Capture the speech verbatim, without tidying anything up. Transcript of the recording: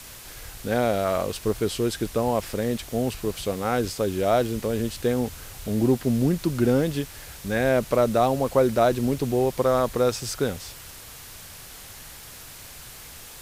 né, os professores que estão à frente com os profissionais, estagiários. Então a gente tem um, um grupo muito grande, né, para dar uma qualidade muito boa para essas crianças.